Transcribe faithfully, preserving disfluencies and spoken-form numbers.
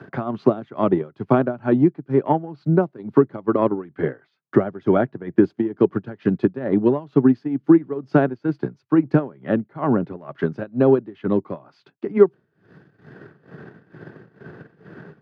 dot com slash audio to find out how you could pay almost nothing for covered auto repairs. Drivers who activate this vehicle protection today will also receive free roadside assistance, free towing, and car rental options at no additional cost. Get your